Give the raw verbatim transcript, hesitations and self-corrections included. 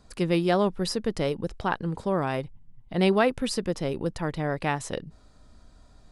give a yellow precipitate with platinum chloride and a white precipitate with tartaric acid.